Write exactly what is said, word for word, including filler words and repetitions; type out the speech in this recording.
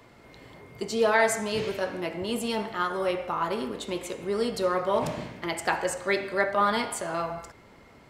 The G R is made with a magnesium alloy body, which makes it really durable, and it's got this great grip on it, so